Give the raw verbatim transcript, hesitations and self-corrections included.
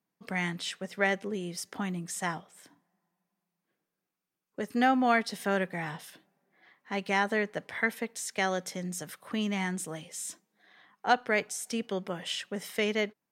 branch with red leaves pointing south. With no more to photograph, I gathered the perfect skeletons of Queen Anne's lace, upright steeple bush with faded